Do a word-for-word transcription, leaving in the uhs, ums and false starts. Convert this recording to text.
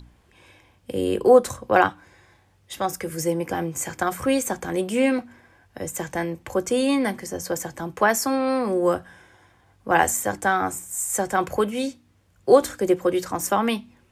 et autres, voilà. Je pense que vous aimez quand même certains fruits, certains légumes, euh, certaines protéines, que ce soit certains poissons ou euh, voilà, certains, certains produits autres que des produits transformés.